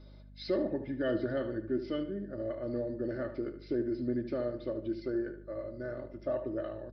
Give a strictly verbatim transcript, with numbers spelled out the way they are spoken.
So, hope you guys are having a good Sunday. Uh, I know I'm going to have to say this many times, so I'll just say it uh, now at the top of the hour.